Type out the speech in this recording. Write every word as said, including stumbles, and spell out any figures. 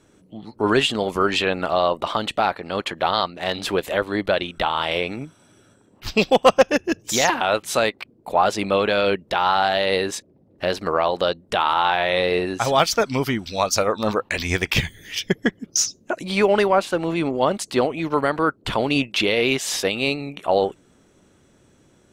original version of The Hunchback of Notre Dame ends with everybody dying. What? Yeah, it's like Quasimodo dies, Esmeralda dies. I watched that movie once. I don't remember any of the characters. You only watched that movie once? Don't you remember Tony Jay singing all...